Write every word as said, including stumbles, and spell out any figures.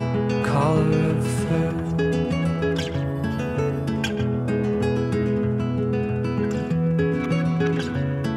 colorful.